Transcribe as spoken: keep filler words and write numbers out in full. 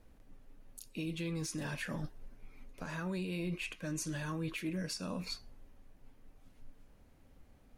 Aging is natural, but how we age depends on how we treat ourselves.